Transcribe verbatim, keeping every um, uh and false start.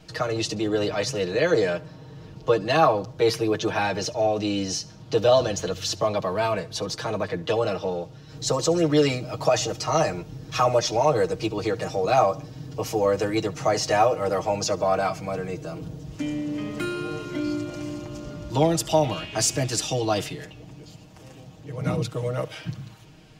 kind of used to be a really isolated area, but now basically what you have is all these developments that have sprung up around it. So it's kind of like a donut hole. So it's only really a question of time, how much longer the people here can hold out before they're either priced out or their homes are bought out from underneath them. Lawrence Palmer has spent his whole life here. Yeah, when I was growing up,